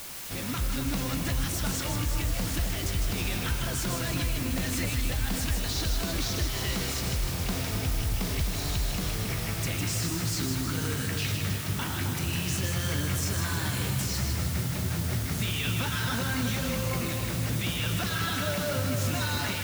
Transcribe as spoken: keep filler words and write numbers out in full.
Wir machen nur das, was uns gefällt, gegen alles oder jeden, der sich als Wäsche stellt. Denkst du zurück an diese Zeit? Wir waren jung, wir waren frei.